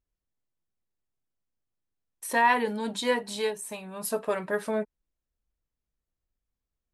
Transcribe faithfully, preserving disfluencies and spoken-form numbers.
Sério, no dia a dia, assim, vamos supor, um perfume.